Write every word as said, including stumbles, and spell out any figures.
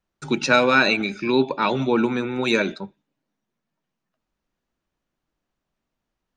Escuchaba en el club a un volumen muy alto.